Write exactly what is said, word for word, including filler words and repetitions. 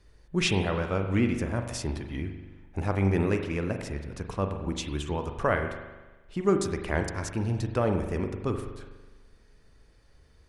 Wishing, however, really to have this interview, and having been lately elected at a club of which he was rather proud, he wrote to the Count asking him to dine with him at the Beaufort.